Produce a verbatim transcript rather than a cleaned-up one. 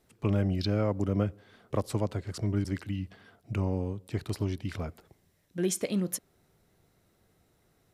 v plné míře a budeme pracovat tak, jak jsme byli zvyklí do těchto složitých let. Byli jste i nuceni